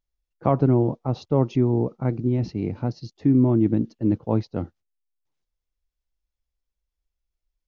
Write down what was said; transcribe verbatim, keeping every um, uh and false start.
Cardinal Astorgio Agnesi has his tomb monument in the cloister.